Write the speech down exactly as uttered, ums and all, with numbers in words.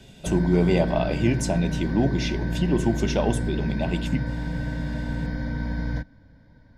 Guevara erhielt seine theologische und philosophische Ausbildung in Arequipa.